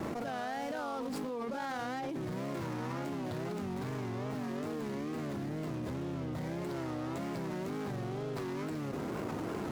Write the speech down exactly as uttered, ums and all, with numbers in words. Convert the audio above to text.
Ride alles voorbij.